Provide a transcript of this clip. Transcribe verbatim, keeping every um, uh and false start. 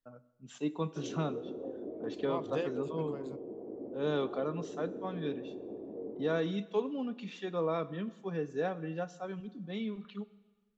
Não sei quantos anos. Acho que é, tá fazendo. É, o cara não sai do Palmeiras. E aí todo mundo que chega lá, mesmo se for reserva, eles já sabem muito bem o que o